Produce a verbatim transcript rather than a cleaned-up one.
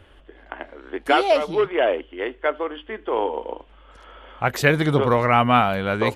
Δικά τραγούδια έχει. Έχει καθοριστεί το... Α, ξέρετε και το, το πρόγραμμα, δηλαδή. Το